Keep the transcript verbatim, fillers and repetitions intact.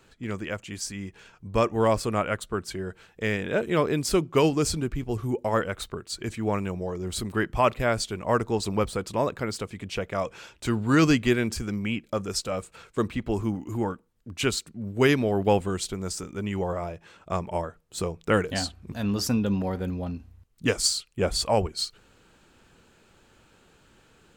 you know, the F G C, but we're also not experts here. And, you know, and so go listen to people who are experts if you want to know more. There's some great podcasts and articles and websites and all that kind of stuff you can check out to really get into the meat of this stuff from people who, who are just way more well-versed in this than you or I um, are. So there it is. Yeah, and listen to more than one. Yes, yes, always.